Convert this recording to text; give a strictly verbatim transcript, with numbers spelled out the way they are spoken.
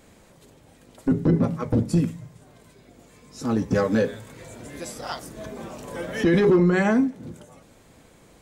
ne peut pas aboutir sans l'Éternel. Tenez vos mains